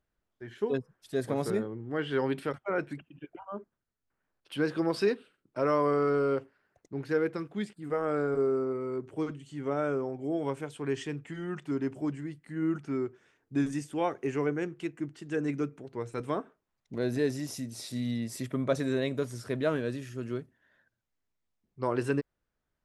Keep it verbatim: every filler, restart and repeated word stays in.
C'est Je te chaud. je te laisse Moi, ça- commencer? moi, j'ai envie de faire ça là, depuis quelques temps, là. Tu laisses commencer? Alors, euh, donc ça va être un quiz qui va, euh, produ- qui va, euh, en gros, on va faire sur les chaînes cultes, les produits cultes, euh, des histoires, et j'aurai même quelques petites anecdotes pour toi. Ça te va? Vas-y, vas-y, si, si, si je peux me passer des anecdotes, ce serait bien, mais vas-y, je suis chaud de jouer. Non, les anecdotes.